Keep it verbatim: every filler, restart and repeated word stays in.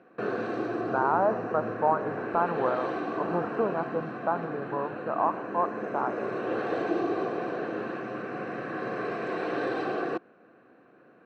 Myers was born in Stanwell, although soon after Stanley moved to Oxfordshire.